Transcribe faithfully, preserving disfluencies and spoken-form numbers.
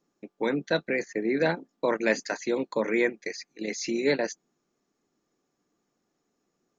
Se encuentra precedida por la estación Corrientes y le sigue la estación San Juan.